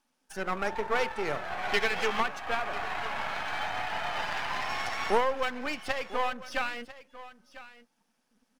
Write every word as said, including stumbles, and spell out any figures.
It'll make a great deal. You're going to do much better. Or when we take on China.